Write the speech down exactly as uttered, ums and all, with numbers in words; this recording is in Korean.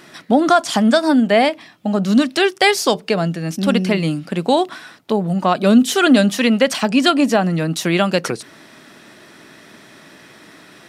뭔가 잔잔한데 뭔가 눈을 뜰 뗄 수 없게 만드는 스토리텔링 음. 그리고 또 뭔가 연출은 연출인데 자기적이지 않은 연출 이런 게 그렇죠.